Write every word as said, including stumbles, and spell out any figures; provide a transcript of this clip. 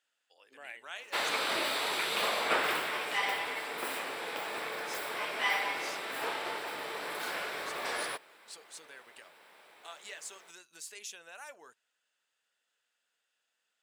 Right. Right? So, so, so there we go. Uh, yeah, so the, the station that I work